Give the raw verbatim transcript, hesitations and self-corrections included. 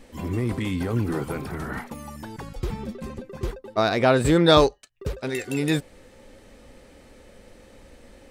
You may be younger than her. Alright, I gotta zoom though. I need to...